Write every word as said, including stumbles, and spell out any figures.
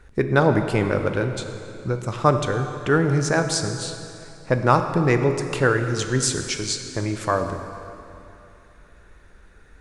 It now became evident that the hunter, during his absence, had not been able to carry his researches any farther.